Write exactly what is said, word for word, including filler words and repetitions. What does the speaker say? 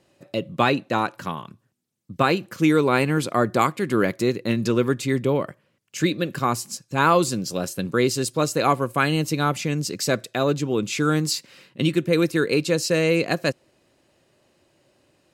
at Byte dot com. Byte clear aligners are doctor-directed and delivered to your door. Treatment costs thousands less than braces, plus they offer financing options, accept eligible insurance, and you could pay with your H S A, F S A.